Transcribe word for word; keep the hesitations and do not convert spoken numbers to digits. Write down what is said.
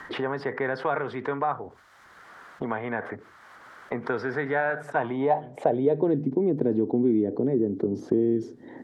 ella me decía que era su arrocito en bajo, imagínate. Entonces ella salía, salía con el tipo mientras yo convivía con ella, entonces